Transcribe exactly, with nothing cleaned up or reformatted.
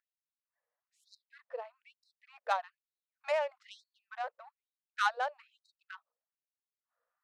Cyber crime ਦੇ ਖਤਰੇ ਕਾਰਨ ਮੈਂ ਅਣਜਾਣ ਨੰਬਰਾਂ ਤੋਂ ਕਾਲਾਂ ਨਹੀਂ ਕੀਤਾ।